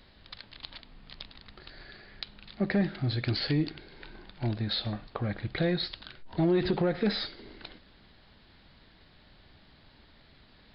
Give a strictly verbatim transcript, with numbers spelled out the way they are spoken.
Okay, as you can see, all these are correctly placed. Now we need to correct this.